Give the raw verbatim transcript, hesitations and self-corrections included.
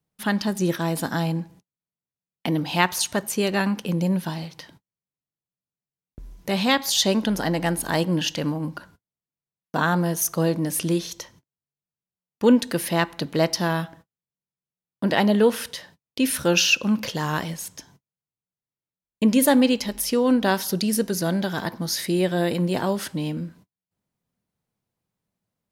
Fantasiereise ein, einem Herbstspaziergang in den Wald. Der Herbst schenkt uns eine ganz eigene Stimmung. Warmes, goldenes Licht, bunt gefärbte Blätter und eine Luft, die frisch und klar ist. In dieser Meditation darfst du diese besondere Atmosphäre in dir aufnehmen.